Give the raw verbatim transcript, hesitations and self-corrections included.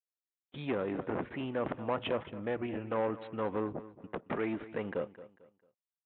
Kia is the scene of much of Marie Renault's novel "The Praise Singer".